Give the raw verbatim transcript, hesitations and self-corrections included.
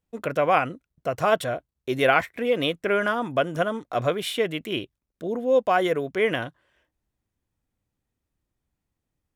कृतवान् तथा च यदि राष्ट्रियनेतॄणां बन्धनम् अभविष्यदिति पूर्वोपायरूपेण